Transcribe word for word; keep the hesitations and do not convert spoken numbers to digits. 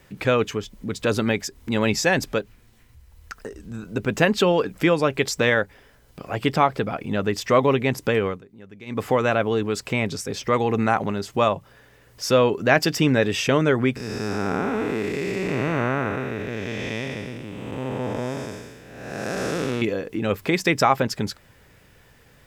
coach, which which doesn't make you know any sense. But the potential, it feels like it's there. But like you talked about, you know, they struggled against Baylor. You know, the game before that, I believe, was Kansas. They struggled in that one as well. So that's a team that has shown their weakness. You know, if K-State's offense can,